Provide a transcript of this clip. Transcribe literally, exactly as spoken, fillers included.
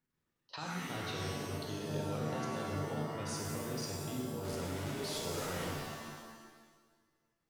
طرح تجمعی عبارت از نمه‌ها و ستاره سفید با زمینه سرخ